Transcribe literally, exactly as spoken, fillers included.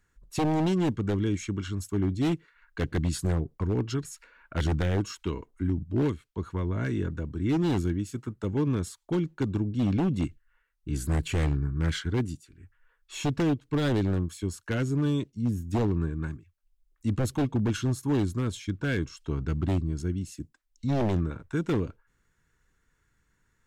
Тем не менее, подавляющее большинство людей, как объяснял Роджерс, ожидают, что любовь, похвала и одобрение зависят от того, насколько другие люди, изначально наши родители, считают правильным все сказанное и сделанное нами. И поскольку большинство из нас считают, что одобрение зависит именно от этого,